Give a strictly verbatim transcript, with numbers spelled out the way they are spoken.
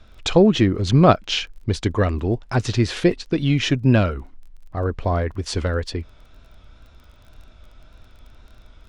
"Told you as much, Mister Grundle, as it is fit that you should know," I replied with severity.